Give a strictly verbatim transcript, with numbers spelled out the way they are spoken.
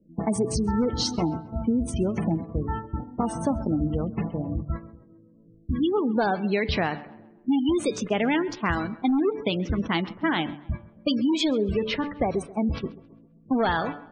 as its rich scent soothes your senses while softening your skin. You love your truck. You use it to get around town and move things from time to time, but usually your truck bed is empty. Well,